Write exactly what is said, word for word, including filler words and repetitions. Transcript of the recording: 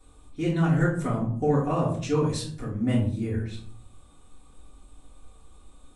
He had not heard from or of Joyce for many years.